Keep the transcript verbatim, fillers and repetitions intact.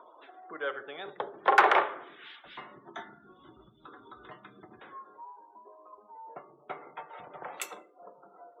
Put everything in.